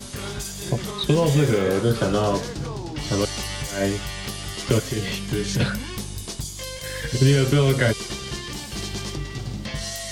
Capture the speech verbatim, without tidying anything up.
哦，说到这个，我就想到想到来个性分享，你有这种感觉？